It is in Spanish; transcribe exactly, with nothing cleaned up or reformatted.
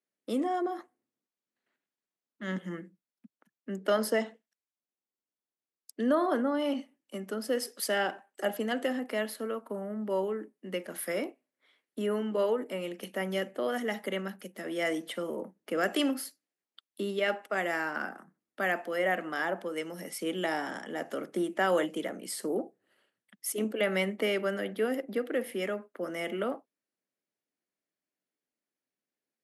Y nada más. Ujú. Entonces, no, no es. Entonces, o sea, al final te vas a quedar solo con un bowl de café y un bowl en el que están ya todas las cremas que te había dicho que batimos. Y ya para, para poder armar, podemos decir, la, la tortita o el tiramisú. Simplemente, bueno, yo, yo prefiero ponerlo.